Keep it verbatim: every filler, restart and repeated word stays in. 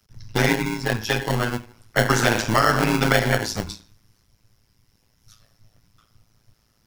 Ladies and gentlemen, I present Marvin the Magnificent.